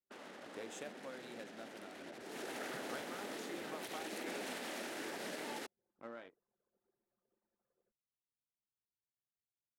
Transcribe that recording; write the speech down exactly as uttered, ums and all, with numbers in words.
Okay, Chef Boyardee has nothing on it. Right, Mom? See you in about five days. All right.